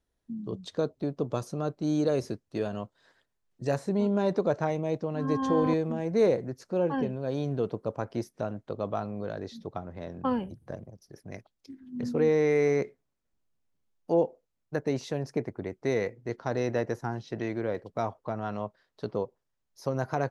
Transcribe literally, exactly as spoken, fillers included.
どっちかっていうと、バスマティライスっていう、あの、ジャスミン米とかタイ米と同じで潮流米で、で作られてるのがインドとかパキスタンとかバングラデシュとかの辺一帯のやつですね。でそれをだいたい一緒につけてくれて、で、カレーだいたいさん種類ぐらいとか、他のあの、ちょっとそんな辛